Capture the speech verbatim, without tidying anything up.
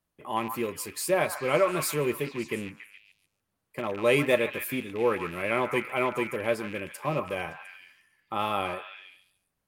on-field success, but I don't necessarily think we can kind of lay that at the feet of Oregon, right? I don't think I don't think there hasn't been a ton of that. Uh,